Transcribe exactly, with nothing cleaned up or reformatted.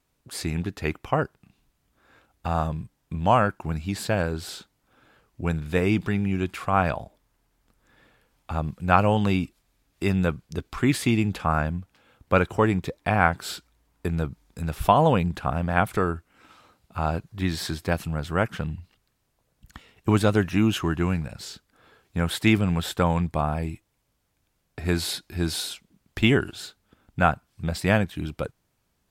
seem to take part. Um, Mark, when he says, when they bring you to trial, um, not only in the, the preceding time, but according to Acts, in the in the following time after uh, Jesus' death and resurrection, it was other Jews who were doing this. You know, Stephen was stoned by his his peers, not Messianic Jews, but